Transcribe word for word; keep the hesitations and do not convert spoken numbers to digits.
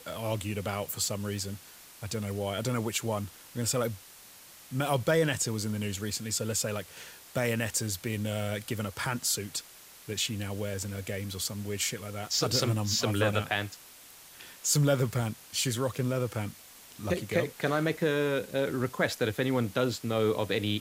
argued about for some reason. I don't know why. I don't know which one. I'm going to say like oh, Bayonetta was in the news recently. So let's say like Bayonetta's been uh, given a pantsuit that she now wears in her games or some weird shit like that. Some, some, some leather pant. Some leather pant. She's rocking leather pant. Lucky can, girl. Can I make a, a request that if anyone does know of any